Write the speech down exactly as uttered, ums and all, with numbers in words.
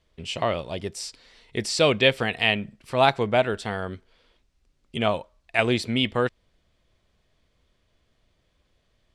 in Charlotte. Like it's it's so different. And for lack of a better term, you know, at least me personally,